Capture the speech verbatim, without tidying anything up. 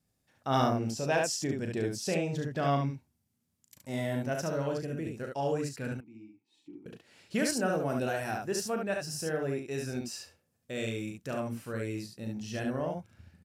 Um, so that's stupid, dude. Saiyans are dumb, and that's how they're always going to be. They're always going to be stupid. Here's another one that I have. This one necessarily isn't a dumb phrase in general.